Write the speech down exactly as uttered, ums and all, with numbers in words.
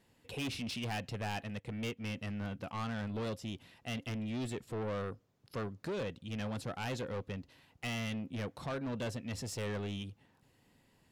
dedication she had to that and the commitment and the, the honor and loyalty and, and use it for for good, you know, once her eyes are opened. And, you know, Cardinal doesn't necessarily